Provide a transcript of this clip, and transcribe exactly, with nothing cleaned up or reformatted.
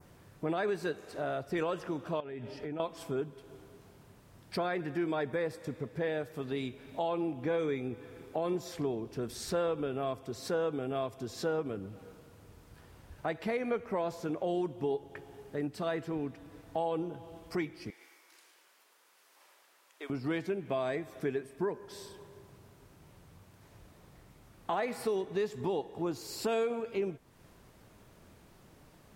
When I was at uh, Theological College in Oxford, trying to do my best to prepare for the ongoing onslaught of sermon after sermon after sermon, I came across an old book entitled On Preaching. It was written by Phillips Brooks. I thought this book was so important